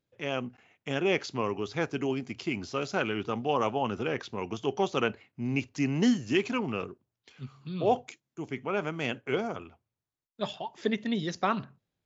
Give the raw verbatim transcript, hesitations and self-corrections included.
en, en räksmörgås hette då inte king size heller utan bara vanligt räksmörgås. Då kostade den nittionio kronor. Mm. Och då fick man även med en öl. Jaha, för nittionio spänn.